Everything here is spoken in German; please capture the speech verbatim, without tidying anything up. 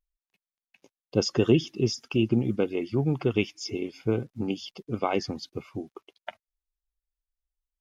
Das Gericht ist gegenüber der Jugendgerichtshilfe nicht weisungsbefugt.